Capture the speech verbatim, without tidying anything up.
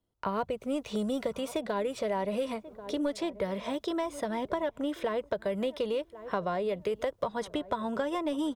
आप इतनी धीमी गति से गाड़ी चला रहे हैं कि मुझे डर है कि मैं समय पर अपनी फ्लाइट पकड़ने के लिए हवाई अड्डे तक पहुंच भी पाऊंगा या नहीं।